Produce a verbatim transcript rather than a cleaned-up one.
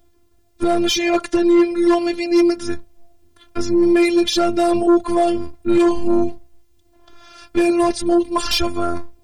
והאנשים הקטנים לא מבינים את זה. אז ממילא כשאדם הוא כבר לא הוא, ואין לו עצמאות מחשבה,